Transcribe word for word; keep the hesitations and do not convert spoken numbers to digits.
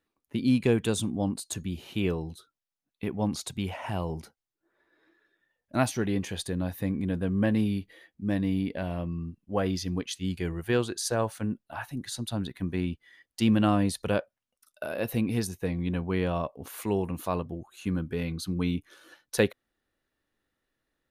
The ego doesn't want to be healed. It wants to be held. And that's really interesting. I think, you know, there are many, many um, ways in which the ego reveals itself. And I think sometimes it can be demonized. But I, I think here's the thing, you know, we are flawed and fallible human beings, and we take